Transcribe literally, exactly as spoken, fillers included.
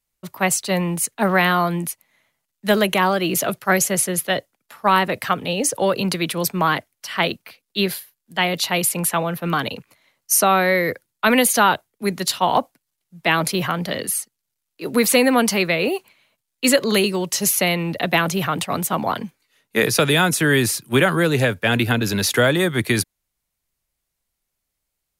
of questions around the legalities of processes that private companies or individuals might take if they are chasing someone for money. So I'm going to start with the top, bounty hunters. We've seen them on T V. Is it legal to send a bounty hunter on someone? Yeah, so the answer is we don't really have bounty hunters in Australia because